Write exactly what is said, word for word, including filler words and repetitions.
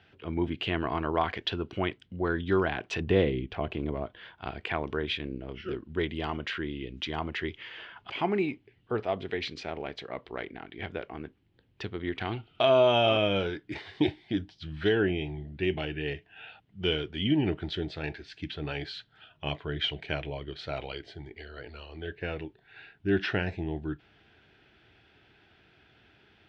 a movie camera on a rocket to the point where you're at today, talking about uh, calibration of sure. the radiometry and geometry. How many Earth observation satellites are up right now? Do you have that on the tip of your tongue? Uh, it's varying day by day. The the Union of Concerned Scientists keeps a nice operational catalog of satellites in the air right now, and they're cat they're tracking over